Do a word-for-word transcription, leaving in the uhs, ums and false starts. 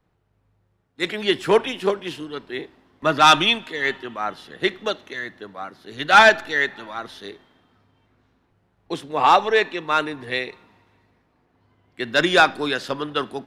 लेकिन ये छोटी छोटी सूरतें मज़ामीन के एतबार से, हिकमत के एतबार से, हिदायत के एतबार से उस मुहावरे के मानिंद है कि दरिया को या समंदर को